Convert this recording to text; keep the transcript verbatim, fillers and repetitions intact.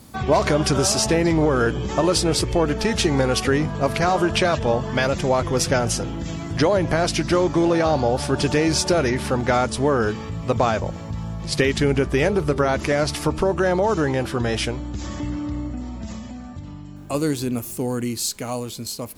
Welcome to the Sustaining Word, a listener-supported teaching ministry of Calvary Chapel, Manitowoc, Wisconsin. Join Pastor Joe Guglielmo for today's study from God's Word, the Bible. Stay tuned at the end of the broadcast for program ordering information. Others in authority, scholars and stuff,